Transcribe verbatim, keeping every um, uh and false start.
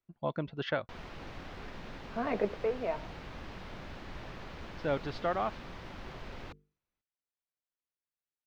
welcome to the show. Hi, good to be here. So to start off,